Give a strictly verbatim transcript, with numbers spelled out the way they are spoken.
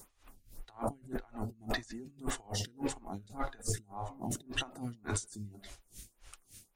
Dabei wird eine romantisierende Vorstellung vom Alltag der Sklaven auf den Plantagen inszeniert.